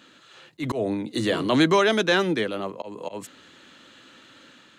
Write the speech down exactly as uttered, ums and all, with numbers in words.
igång igen. Om vi börjar med den delen av, av, av